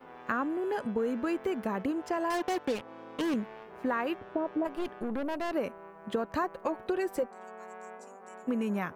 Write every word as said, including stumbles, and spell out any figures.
ᱟᱢ ᱱᱩᱱᱟᱹᱜ ᱵᱟᱹᱭ ᱵᱟᱹᱭᱛᱮ ᱜᱟᱹᱰᱤᱢ ᱪᱟᱞᱟᱣ ᱮᱫᱟᱛᱮ ᱤᱧ ᱯᱷᱞᱟᱭᱤᱴ ᱥᱟᱵ ᱞᱟᱹᱜᱤᱫ ᱩᱰᱟᱹᱱᱟᱰᱟ ᱨᱮ ᱡᱚᱛᱷᱟᱛ ᱚᱠᱛᱚ ᱨᱮ ᱥᱮᱴᱮᱨᱚᱜ ᱵᱟᱨᱮᱛᱮ ᱪᱤᱱᱛᱟᱹ ᱨᱮ ᱢᱤᱱᱟᱹᱧᱟ ᱾